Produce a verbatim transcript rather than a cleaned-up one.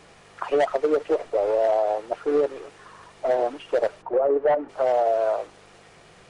هي قضية وحدة ومصير مشترك، وأيضا